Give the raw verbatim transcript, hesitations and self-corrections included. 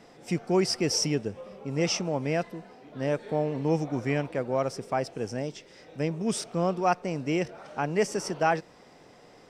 ficou esquecida. E neste momento, né, com o novo governo que agora se faz presente, vem buscando atender a necessidade